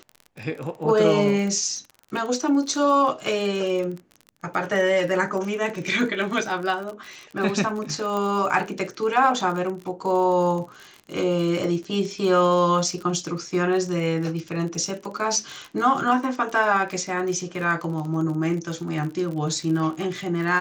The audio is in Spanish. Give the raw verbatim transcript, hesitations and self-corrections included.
Eh, o- otro. Pues me gusta mucho, eh, aparte de, de la comida, que creo que lo hemos hablado, me gusta mucho arquitectura, o sea, ver un poco eh, edificios y construcciones de, de diferentes épocas. No, no hace falta que sean ni siquiera como monumentos muy antiguos, sino en general